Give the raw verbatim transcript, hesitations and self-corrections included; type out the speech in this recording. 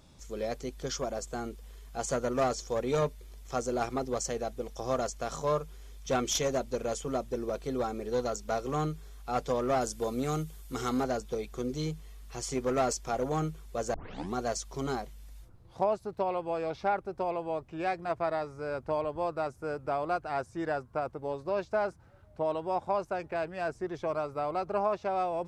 ولایت کشور هستند. اسدالله از فاریاب، فضل احمد و سید عبدالقهار از تخار، جمشید عبدالرسول عبدالوکیل و امیرداد از بغلان، عطاالله از بامیان، محمد از دایکندی، حسیب الله از پروان و زر محمد از کنر. خواست طالبا یا شرط طالبا که یک نفر از طالبا دست دولت اسیر از تحت بازداشت است، طالبا خواستند که همین اسیرشان از دولت رها شود